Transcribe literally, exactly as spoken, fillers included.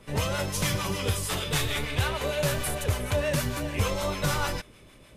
Weren't you listening? Now it's too late. You're not